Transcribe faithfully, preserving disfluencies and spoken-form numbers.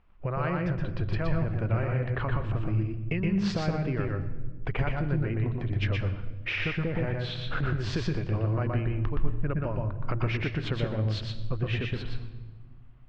When I attempted to tell him that I had come from the inside of the earth, the captain and mate looked at each other, shook their heads, and insisted on my being put in a bunk under strict surveillance of the ship's